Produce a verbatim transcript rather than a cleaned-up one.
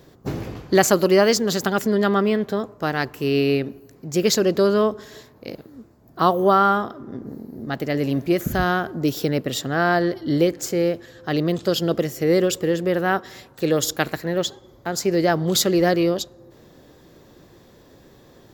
Las autoridades nos están haciendo un llamamiento para que llegue sobre todo eh, agua, material de limpieza, de higiene personal, leche, alimentos no perecederos, pero es verdad que los cartageneros han sido ya muy solidarios